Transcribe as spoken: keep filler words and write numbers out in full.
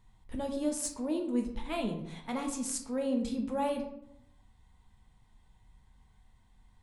Pinocchio screamed with pain, and as he screamed, he brayed,